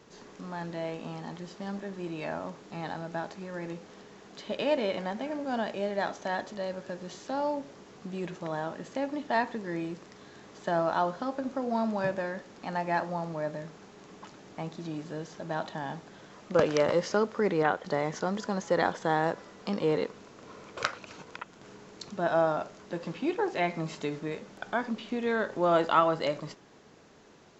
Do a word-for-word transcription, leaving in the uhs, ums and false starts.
Monday, and I just filmed a video, and I'm about to get ready to edit, and I think I'm gonna edit outside today because it's so beautiful out. It's seventy-five degrees, so I was hoping for warm weather, and I got warm weather. Thank you, Jesus. About time. But yeah, it's so pretty out today, so I'm just gonna sit outside and edit. But uh the computer is acting stupid. Our computer, well, it's always acting stupid.